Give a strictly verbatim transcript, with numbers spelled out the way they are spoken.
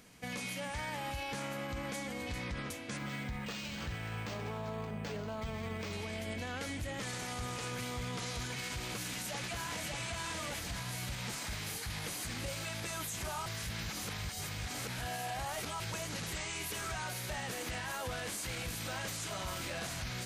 Much longer.